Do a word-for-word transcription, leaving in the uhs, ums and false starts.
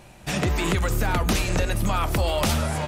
If you hear a siren, then it's my fault.